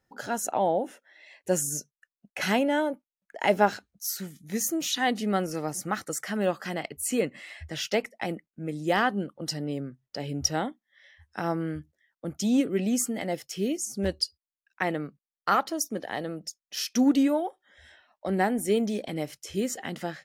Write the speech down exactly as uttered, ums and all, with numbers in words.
krass auf, dass keiner einfach zu wissen scheint, wie man sowas macht. Das kann mir doch keiner erzählen. Da steckt ein Milliardenunternehmen dahinter. Ähm, und die releasen N F Ts mit einem Artist, mit einem Studio. Und dann sehen die N F Ts einfach